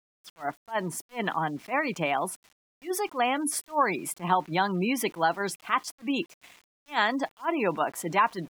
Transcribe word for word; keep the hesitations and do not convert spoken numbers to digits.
For a fun spin on fairy tales, Musicland Stories to help young music lovers catch the beat, and audiobooks adapted